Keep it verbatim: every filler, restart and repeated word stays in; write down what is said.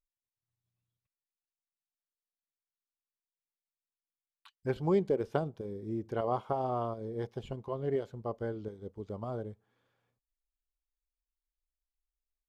Es muy interesante y trabaja, eh, este Sean Connery hace un papel de, de puta madre.